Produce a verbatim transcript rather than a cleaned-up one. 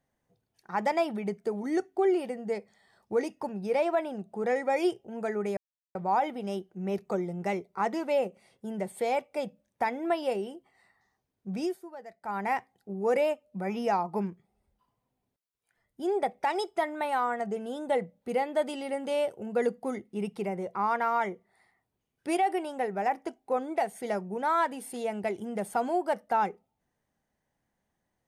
அதனை விடுத்து உள்ளுக்குள் இருந்து ஒலிக்கும் இறைவனின் குரல் வழி உங்களுடைய வாழ்வினை மேற்கொள்ளுங்கள். அதுவே இந்த செயற்கை தன்மையை வீசுவதற்கான ஒரே வழியாகும். இந்த தனித்தன்மையானது நீங்கள் பிறந்ததிலிருந்தே உங்களுக்குள் இருக்கிறது. ஆனால் பிறகு நீங்கள் வளர்த்து கொண்ட சில குணாதிசயங்கள் இந்த சமூகத்தால்